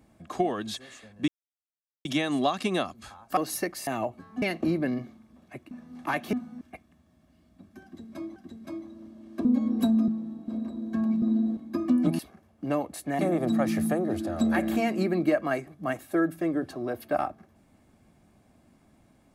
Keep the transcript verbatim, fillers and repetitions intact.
cords began locking up. five oh six now. I can't even. I, I can't. No, it's not. You can't even press your fingers down there. I can't even get my, my third finger to lift up.